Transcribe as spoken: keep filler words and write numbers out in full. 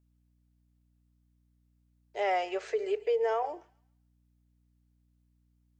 É, e o Felipe não.